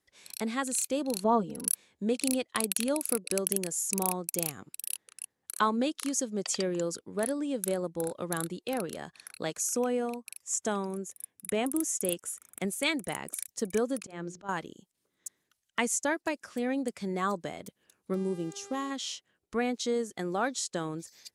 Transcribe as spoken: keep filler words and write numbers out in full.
and has a stable volume, making it ideal for building a small dam. I'll make use of materials readily available around the area, like soil, stones, bamboo stakes, and sandbags to build a dam's body. I start by clearing the canal bed, removing trash, branches, and large stones